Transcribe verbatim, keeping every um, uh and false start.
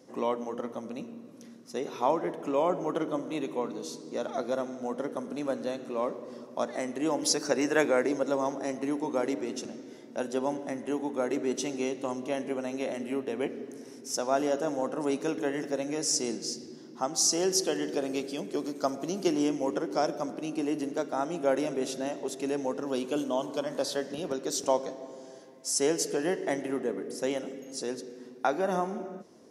Claude motor company, सही। How did Claude motor company record this? यार अगर हम मोटर कंपनी बन जाएं क्लॉड और एंड्रयू हमसे खरीद रहा है गाड़ी, मतलब हम एंड्रयू को गाड़ी बेच रहे हैं। यार जब हम एंड्रयू को गाड़ी बेचेंगे तो हम क्या एंट्री बनाएंगे? Andrew debit. सवाल ये आता है मोटर व्हीकल क्रेडिट करेंगे सेल्स, हम सेल्स क्रेडिट करेंगे। क्यों? क्योंकि कंपनी के लिए, मोटर कार कंपनी के लिए जिनका काम ही गाड़ियाँ बेचना है, उसके लिए motor vehicle non current asset नहीं है बल्कि स्टॉक है। सेल्स क्रेडिट एंड्रयू डेबिट, सही है ना? सेल्स। अगर हम